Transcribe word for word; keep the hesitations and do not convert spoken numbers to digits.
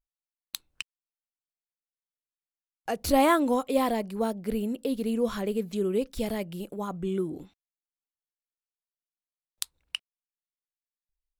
Triangle ya rangi wa green ĩigĩrĩirwo harĩ gĩthiũrũrĩ kĩa rangi wa blue.